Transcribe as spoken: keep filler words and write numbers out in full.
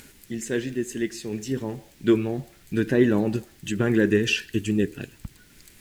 Il s'agit des sélections d'Iran, d'Oman, de Thaïlande, du Bangladesh et du Népal.